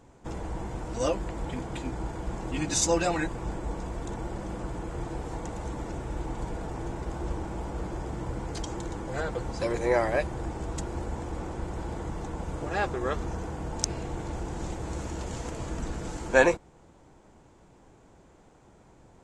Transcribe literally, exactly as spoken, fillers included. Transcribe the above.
Hello? Can, can, you need to slow down when you're... What happened? Is everything alright? What happened, bro? Benny?